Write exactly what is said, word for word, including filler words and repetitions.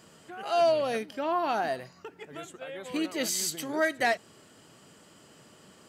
Oh my god! I guess, I guess he destroyed that.